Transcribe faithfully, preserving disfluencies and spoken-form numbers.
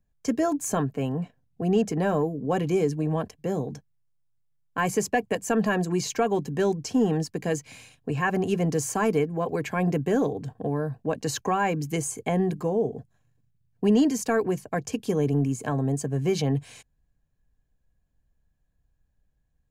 To build something, we need to know what it is we want to build. I suspect that sometimes we struggle to build teams because we haven't even decided what we're trying to build or what describes this end goal. We need to start with articulating these elements of a vision